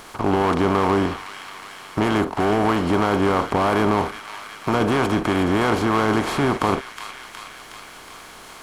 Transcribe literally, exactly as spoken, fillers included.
Логиновой, Меликовой, Геннадию Опарину, Надежде Переверзевой, Алексею Портнову,